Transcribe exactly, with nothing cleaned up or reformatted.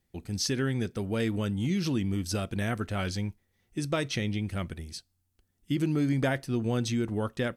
Well, considering that the way one usually moves up in advertising is by changing companies, even moving back to the ones you had worked at